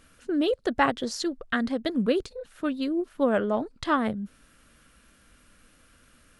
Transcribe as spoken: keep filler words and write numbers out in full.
I've made the badger soup and have been waiting for you for a long time."